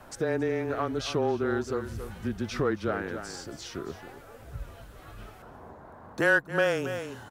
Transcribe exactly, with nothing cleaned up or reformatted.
Standing on the shoulders of the Detroit Giants. It's true. Derek May.